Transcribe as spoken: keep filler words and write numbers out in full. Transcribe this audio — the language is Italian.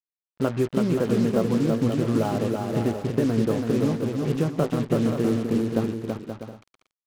La biochimica del metabolismo cellulare e del sistema endocrino è già stata ampiamente descritta.